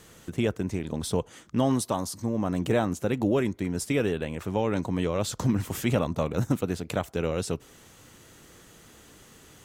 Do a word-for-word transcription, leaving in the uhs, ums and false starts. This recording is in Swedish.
en tillgång, så någonstans når man en gräns där det går inte att investera i det längre, för vad den kommer göra så kommer du få fel antagligen för att det är så kraftig rörelse.